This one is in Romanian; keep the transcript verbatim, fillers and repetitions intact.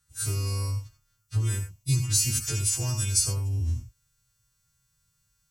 că inclusiv telefoanele sau